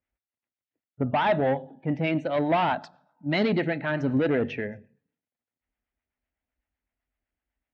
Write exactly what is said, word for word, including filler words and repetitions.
The Bible contains a lot, many different kinds of literature.